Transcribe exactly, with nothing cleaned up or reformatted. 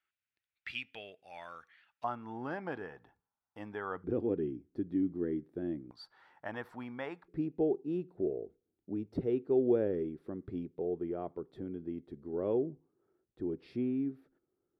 People are unlimited in their ability to do great things. And if we make people equal, we take away from people the opportunity to grow, to achieve,